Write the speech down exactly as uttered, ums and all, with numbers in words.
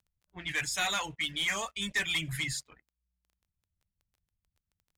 Universala opinio inter lingvistoj.